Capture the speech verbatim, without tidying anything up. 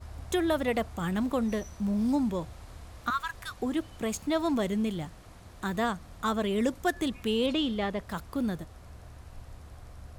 മറ്റുള്ളവരുടെ പണം കൊണ്ട് മുങ്ങുമ്പോ അവർക്ക് ഒരു പ്രശ്നവും വരുന്നില്ല. അതാ അവർ എളുപ്പത്തിൽ പേടിയില്ലാതെ കക്കുന്നത്.